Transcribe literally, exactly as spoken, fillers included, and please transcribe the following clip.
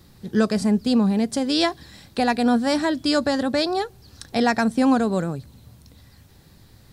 lo que sentimos en este día que la que nos deja el tío Pedro Peña en la canción Oro Boroy.